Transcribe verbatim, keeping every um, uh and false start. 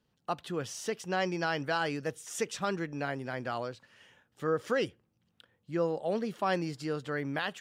up to a six ninety-nine value. That's six hundred ninety-nine dollars for free. You'll only find these deals during Match